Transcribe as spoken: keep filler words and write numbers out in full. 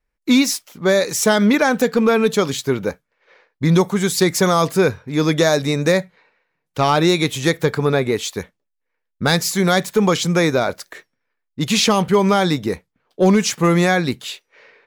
East ve Sam Mirren takımlarını çalıştırdı. bin dokuz yüz seksen altı yılı geldiğinde tarihe geçecek takımına geçti. Manchester United'ın başındaydı artık. İki Şampiyonlar Ligi, on üç Premier Lig,